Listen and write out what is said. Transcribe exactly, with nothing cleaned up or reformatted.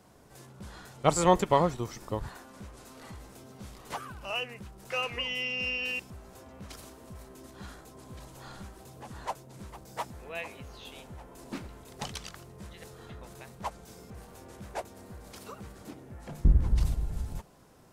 Zaraz mam typa, chodź tu szybko. I'm coming! Where is she? Gdzie to jest?